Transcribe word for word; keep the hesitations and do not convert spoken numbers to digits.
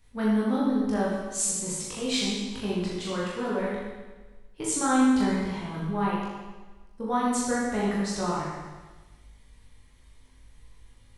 When the moment of sophistication came to George Willard, his mind turned to Helen White, the Winesburg banker's daughter.